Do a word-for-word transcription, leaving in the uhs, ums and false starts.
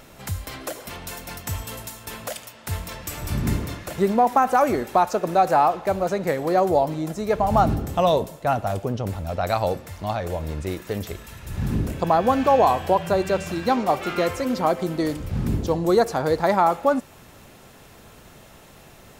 熒幕八爪魚八足咁多爪，今個星期會有黃言志嘅訪問。Hello， 加拿大嘅觀眾朋友大家好，我係黃言志 Finchy， 同埋溫哥華國際爵士音樂節嘅精彩片段，仲會一齊去睇下軍